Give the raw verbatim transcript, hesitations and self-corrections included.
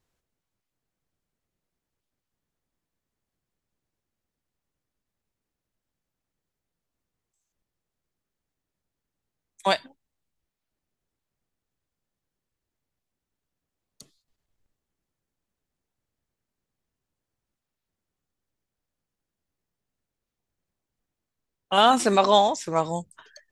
Ouais. Ah, c'est marrant, c'est marrant.